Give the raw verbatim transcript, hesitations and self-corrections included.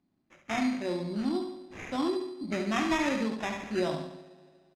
entre unos son de mala educación